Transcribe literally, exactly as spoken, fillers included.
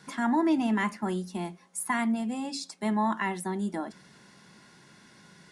تمام نعمت‌هایی که سرنوشت به ما ارزانی داشت.